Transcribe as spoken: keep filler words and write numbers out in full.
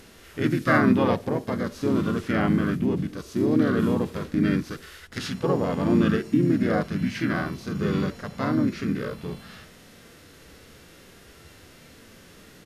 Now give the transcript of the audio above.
evitando la propagazione delle fiamme alle due abitazioni e alle loro pertinenze, che si trovavano nelle immediate vicinanze del kapano incendiato.